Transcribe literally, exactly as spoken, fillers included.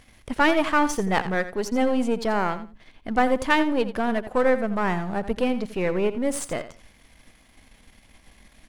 To find a house in that murk was no easy job, and by the time we had gone a quarter of a mile I began to fear we had missed it.